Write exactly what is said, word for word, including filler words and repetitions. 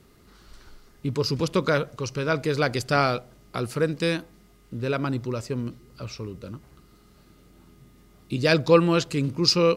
Y por supuesto Cospedal, que es la que está al frente de la manipulación absoluta, ¿no? Y ya el colmo es que incluso